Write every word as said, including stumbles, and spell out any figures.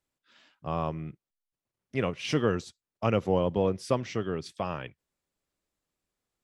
Um, you know, sugar is unavoidable and some sugar is fine.